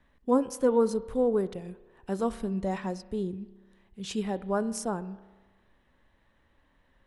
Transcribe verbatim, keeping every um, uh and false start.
Once there was a poor widow, as often there has been, and she had one son.